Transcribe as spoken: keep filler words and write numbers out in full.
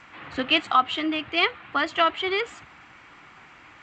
So kids option देखते हैं. First option is